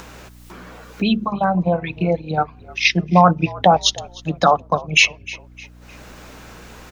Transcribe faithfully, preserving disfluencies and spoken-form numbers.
People and their regalia should not be touched without permission.